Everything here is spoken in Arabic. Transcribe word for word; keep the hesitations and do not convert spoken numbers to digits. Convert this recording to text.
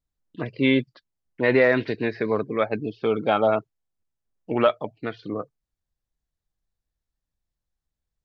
أكيد. هي دي أيام تتنسي برضه، الواحد نفسه يرجع لها، ولا في نفس الوقت.